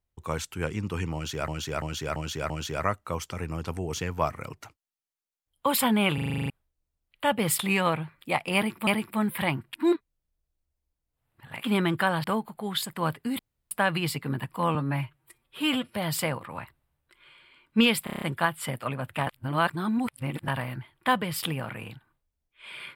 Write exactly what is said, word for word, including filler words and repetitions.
julkaistuja intohimoisia moisia, moisia, moisia, moisia rakkaustarinoita vuosien varrelta. Osa neljä. Tabes Lior ja Erik, Erik von Frank. Läkiniemen kala toukokuussa tuhatyhdeksänsataaviisikymmentäkolme. Hilpeä seurue. Miesten katseet olivat kääntyneet naammuutteläreen Tabes Lioriin.